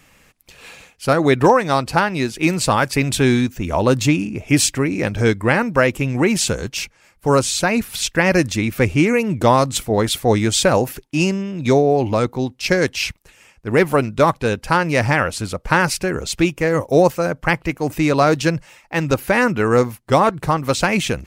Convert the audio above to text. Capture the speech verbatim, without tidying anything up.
So we're drawing on Tanya's insights into theology, history, and her groundbreaking research for a safe strategy for hearing God's voice for yourself in your local church. The Reverend Doctor Tanya Harris is a pastor, a speaker, author, practical theologian, and the founder of God Conversation,